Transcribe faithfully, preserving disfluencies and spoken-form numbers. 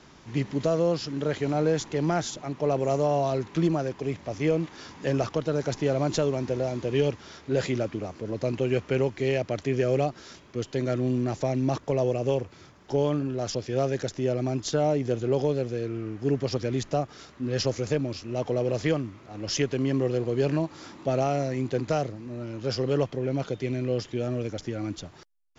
Diputados regionales que más han colaborado al clima de crispación en las Cortes de Castilla-La Mancha durante la anterior legislatura. Por lo tanto, yo espero que a partir de ahora pues tengan un afán más colaborador con la sociedad de Castilla-La Mancha y desde luego desde el Grupo Socialista les ofrecemos la colaboración a los siete miembros del Gobierno para intentar resolver los problemas que tienen los ciudadanos de Castilla-La Mancha.